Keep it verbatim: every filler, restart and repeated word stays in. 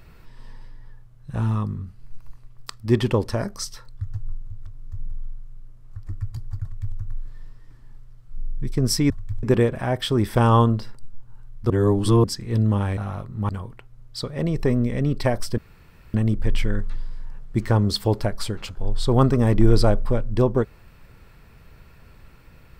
Um, digital text. We can see that it actually found the results in my uh, my note. So anything, any text in any picture becomes full text searchable. So one thing I do is I put Dilbert